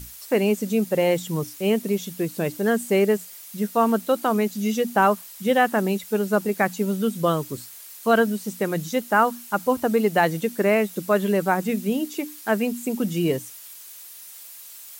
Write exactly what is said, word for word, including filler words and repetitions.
Transferência de empréstimos entre instituições financeiras de forma totalmente digital, diretamente pelos aplicativos dos bancos. Fora do sistema digital, a portabilidade de crédito pode levar de vinte a vinte e cinco dias.